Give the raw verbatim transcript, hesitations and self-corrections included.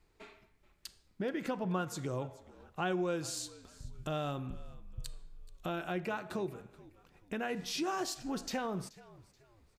maybe a couple months ago, I was, um, I, I got COVID. And I just was telling